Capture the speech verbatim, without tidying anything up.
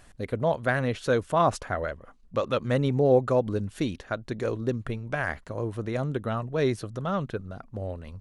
They could not vanish so fast, however, but that many more goblin feet had to go limping back over the underground ways of the mountain that morning,